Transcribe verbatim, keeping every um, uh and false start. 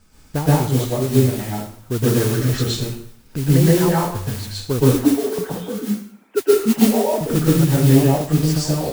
That, that was what women had, where they, they were interested. They made, made out for things, where people couldn't have made out for themselves.